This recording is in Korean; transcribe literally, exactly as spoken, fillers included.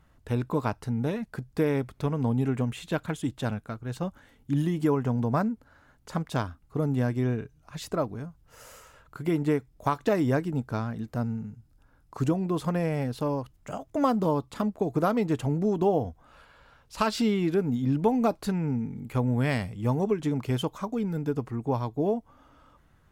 될 것 같은데 그때부터는 논의를 좀 시작할 수 있지 않을까. 그래서 일, 이 개월 정도만 참자. 그런 이야기를 하시더라고요. 그게 이제 과학자의 이야기니까 일단 그 정도 선에서 조금만 더 참고 그다음에 이제 정부도 사실은 일본 같은 경우에 영업을 지금 계속 하고 있는데도 불구하고